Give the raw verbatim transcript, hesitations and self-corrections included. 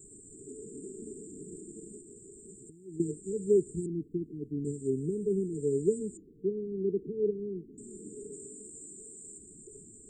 Like every comic book, I do not remember him as a young, strong, with a coat on.